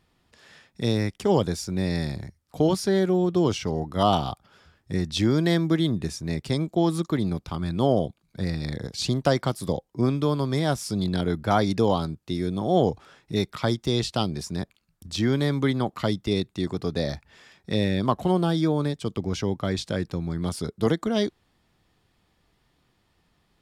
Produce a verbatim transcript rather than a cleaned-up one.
えー今日はですね、厚生労働省が、えーじゅうねんぶりにですね、健康づくりのための、えー身体活動、運動の目安になるガイド案っていうのを、えー改定したんですね。じゅうねんぶりの改定っていうことで、えーまあ、この内容をね、ちょっとご紹介したいと思います。どれくらい